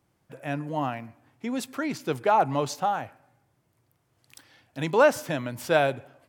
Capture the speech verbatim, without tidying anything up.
and wine. He was priest of God Most High. And he blessed him and said,